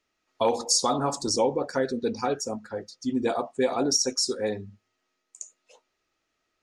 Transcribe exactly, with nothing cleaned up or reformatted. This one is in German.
Auch zwanghafte Sauberkeit und Enthaltsamkeit dienen der Abwehr alles Sexuellen.